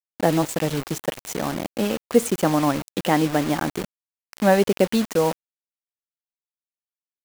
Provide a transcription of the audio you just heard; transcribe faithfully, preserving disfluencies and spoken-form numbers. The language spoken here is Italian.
la nostra registrazione. E questi siamo noi, i cani bagnati. Come avete capito,